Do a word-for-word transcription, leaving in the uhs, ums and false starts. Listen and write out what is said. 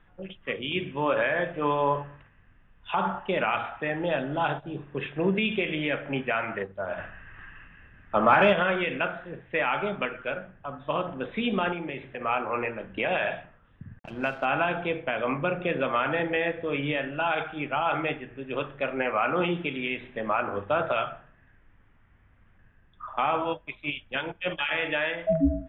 शहीद वो है जो हक के रास्ते में अल्लाह की खुशनुदी के लिए अपनी जान देता है। हमारे यहाँ ये लफ्ज़ इससे आगे बढ़कर अब बहुत वसी मानी में इस्तेमाल होने लग गया है। अल्लाह ताला के पैगंबर के ज़माने में तो ये अल्लाह की राह में जद्दोजहद करने वालों ही के लिए इस्तेमाल होता था, हाँ वो किसी जंग में मारे जाएं